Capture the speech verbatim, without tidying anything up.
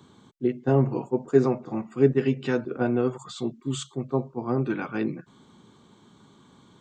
Les timbres représentant Frédérica de Hanovre sont tous contemporains de la reine.